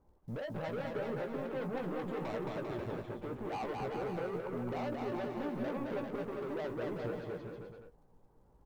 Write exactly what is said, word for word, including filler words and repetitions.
મેં ભાઈને કહ્યું હતું કે હું મોટો મારી માટે છું, તેથી આ વખતે મેં ઊંડાણ પૂર્વકની નવી પ્રસ્તુતિ તૈયાર કરી છે.